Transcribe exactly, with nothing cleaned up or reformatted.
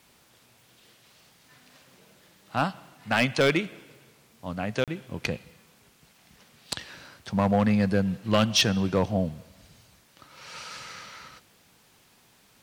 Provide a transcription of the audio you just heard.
Huh? nine thirty? Oh, nine thirty? Okay. Tomorrow morning and then lunch and we go home.